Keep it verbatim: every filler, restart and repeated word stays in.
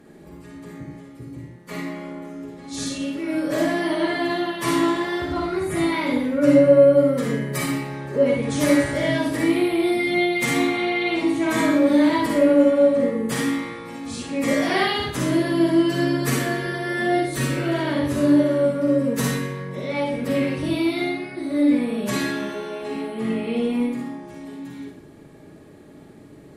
She grew up on the side of the road where the church bells ring from that road. She grew up good, she grew up slow, like American honey.